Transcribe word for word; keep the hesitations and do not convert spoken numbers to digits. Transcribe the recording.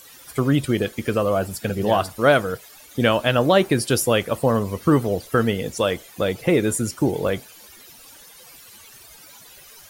to retweet it because otherwise it's going to be yeah. lost forever. You know, and a like is just like a form of approval for me. It's like, like, hey, this is cool. Like,